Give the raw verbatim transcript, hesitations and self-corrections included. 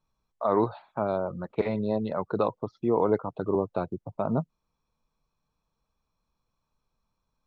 اروح آه، مكان يعني او كده اغطس فيه واقول لك على التجربه بتاعتي. اتفقنا؟